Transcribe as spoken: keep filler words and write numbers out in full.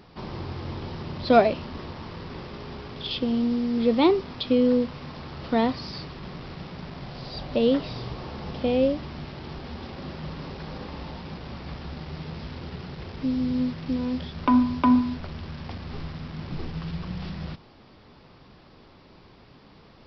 Sorry. Change event to press space. Okay. Mm, next.